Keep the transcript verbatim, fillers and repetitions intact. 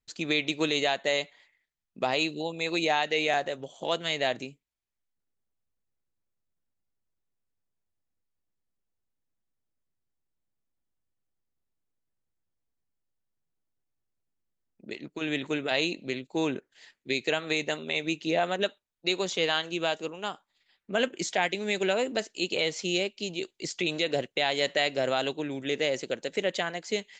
उसकी बेटी को ले जाता है। भाई वो मेरे को याद है, याद है, बहुत मजेदार थी। बिल्कुल बिल्कुल भाई बिल्कुल। विक्रम वेदम में भी किया, मतलब देखो शेरान की बात करूँ ना, मतलब स्टार्टिंग में मेरे को लगा कि बस एक ऐसी है कि जो स्ट्रेंजर घर पे आ जाता है, घर वालों को लूट लेता है, ऐसे करता है, फिर अचानक से